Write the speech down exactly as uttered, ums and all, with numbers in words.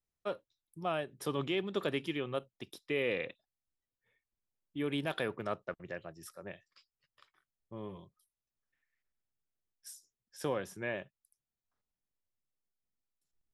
ま、まあ、そのゲームとかできるようになってきて、より仲良くなったみたいな感じですかね。うん。そそうですね。